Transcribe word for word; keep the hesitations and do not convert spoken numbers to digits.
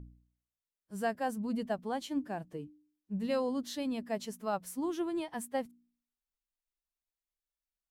Заказ будет оплачен картой. Для улучшения качества обслуживания оставьте